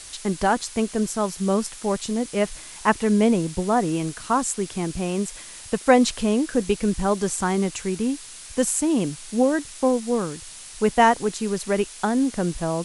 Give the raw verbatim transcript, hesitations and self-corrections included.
and Dutch think themselves most fortunate if, after many bloody and costly campaigns, the French king could be compelled to sign a treaty, the same, word for word, with that which he was ready uncompelled